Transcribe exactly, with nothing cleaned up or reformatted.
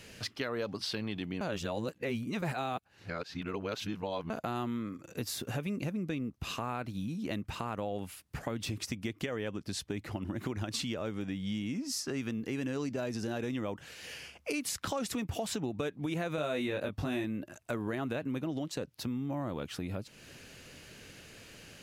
Gary Ablett Senior to me. Oh, Joel, you never uh, how is he to West Drive? Um, it's having having been party and part of projects to get Gary Ablett to speak on record, Hutchie, over the years, even even early days as an eighteen-year-old. It's close to impossible, but we have a, a plan around that, and we're going to launch that tomorrow, actually, Hutch.